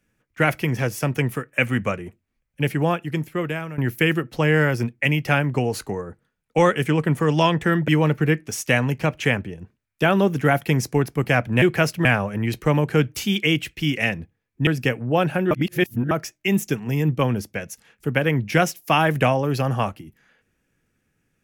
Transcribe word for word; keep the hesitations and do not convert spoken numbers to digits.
DraftKings has something for everybody. And if you want, you can throw down on your favorite player as an anytime goal scorer. Or if you're looking for a long-term, you want to predict the Stanley Cup champion. Download the DraftKings Sportsbook app now, customer now, and use promo code T H P N. Newers get one hundred fifty bucks instantly in bonus bets for betting just five dollars on hockey.